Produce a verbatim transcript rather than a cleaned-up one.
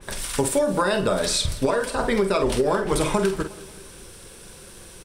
Before Brandeis, wiretapping without a warrant was one hundred percent